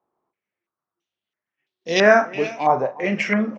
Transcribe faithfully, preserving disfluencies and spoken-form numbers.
Here we are the entering